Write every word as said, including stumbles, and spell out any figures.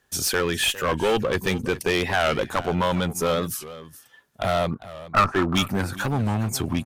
necessarily struggled. I think that they had a couple moments of, um, I don't say weakness, a couple moments of weakness.